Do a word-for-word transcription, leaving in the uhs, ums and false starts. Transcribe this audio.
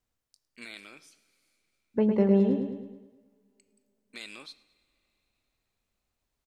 menos, veinte mil, menos,